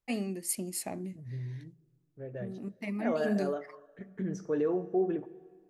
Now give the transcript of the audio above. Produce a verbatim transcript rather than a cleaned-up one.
ainda, assim, sabe? Uhum, verdade. Um um tema Ela, lindo. ela escolheu um público.